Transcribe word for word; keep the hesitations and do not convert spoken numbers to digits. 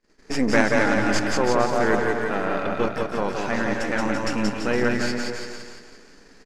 Background. He's co-authored uh, a book called Hiring Talent Team Players.